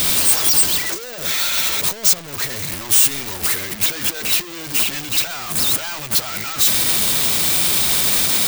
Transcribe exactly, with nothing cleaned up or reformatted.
Yeah, of course I'm okay. You don't seem okay. Take that kid into town. Valentine, not...